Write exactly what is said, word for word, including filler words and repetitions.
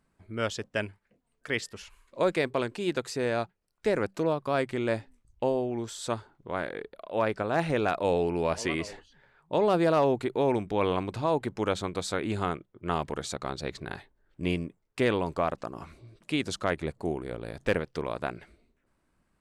myös sitten Kristus. Oikein paljon kiitoksia ja tervetuloa kaikille Oulussa, vai aika lähellä Oulua Ollaan siis. Oulussa. Ollaan vielä Oulun puolella, mutta Haukipudas on tuossa ihan naapurissa kanssa, eikö näin? Niin kellon kartanoa. Kiitos kaikille kuulijoille ja tervetuloa tänne.